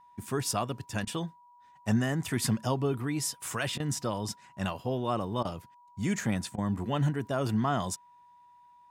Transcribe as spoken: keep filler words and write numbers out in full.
you first saw the potential? And then through some elbow grease, fresh installs, and a whole lot of love, you transformed one hundred thousand miles